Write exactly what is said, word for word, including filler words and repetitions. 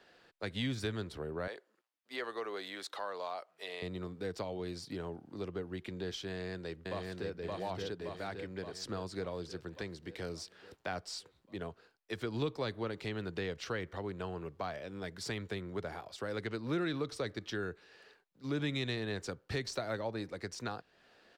like used inventory, right? You ever go to a used car lot and, you know, it's always, you know, a little bit reconditioned, they buffed it, they washed it, they vacuumed it, it smells good, all these different things, because that's, you know, if it looked like when it came in the day of trade, probably no one would buy it. And like same thing with a house, right? Like if it literally looks like that you're living in it and it's a pigsty, like all these, like it's not,